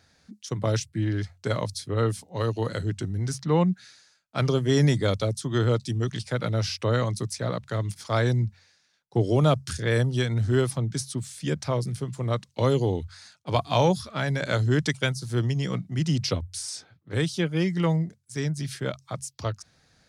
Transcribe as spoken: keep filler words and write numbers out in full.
zum Beispiel der auf zwölf Euro erhöhte Mindestlohn, andere weniger. Dazu gehört die Möglichkeit einer steuer- und sozialabgabenfreien Corona-Prämie in Höhe von bis zu viertausendfünfhundert Euro, aber auch eine erhöhte Grenze für Mini- und Midi-Jobs. Welche Regelung sehen Sie für Arztpraxen